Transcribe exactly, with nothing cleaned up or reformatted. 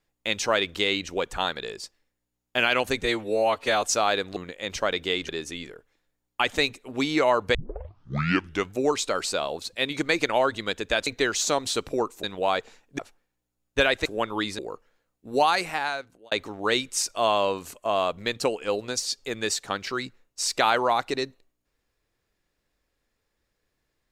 and try to gauge what time it is. And I don't think they walk outside and, and try to gauge it is either. I think we are we have divorced ourselves, and you can make an argument that, that I think there's some support for why that I think one reason for. Why have like rates of uh, mental illness in this country skyrocketed?